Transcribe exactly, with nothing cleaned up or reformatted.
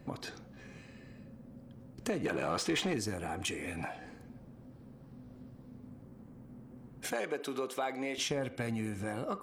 Tegye le azt, és nézzen rám, Jane. Fejbe tudott vágni egy serpenyővel,